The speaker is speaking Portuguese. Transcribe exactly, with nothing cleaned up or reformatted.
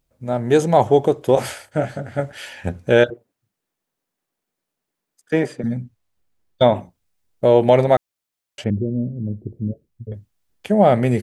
Na mesma rua que eu tô. É, sim, sim. Não, eu moro numa que é uma mini